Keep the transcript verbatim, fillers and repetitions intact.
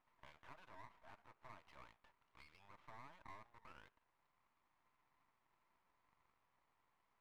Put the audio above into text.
and cut it off at the thigh joint, leaving the thigh on the bird.